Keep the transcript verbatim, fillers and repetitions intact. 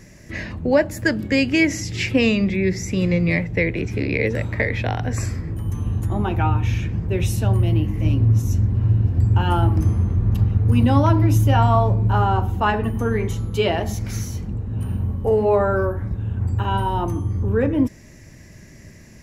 What's the biggest change you've seen in your thirty-two years at Kershaw's? Oh my gosh, there's so many things. Um, we no longer sell uh, five and a quarter inch discs or um, ribbons.